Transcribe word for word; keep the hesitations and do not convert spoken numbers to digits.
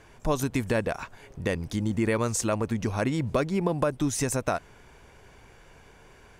positif dadah dan kini direman selama tujuh hari bagi membantu siasatan.